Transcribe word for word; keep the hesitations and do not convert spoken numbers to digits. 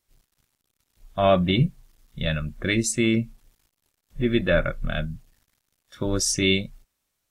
Abi यानी three C divider में to सी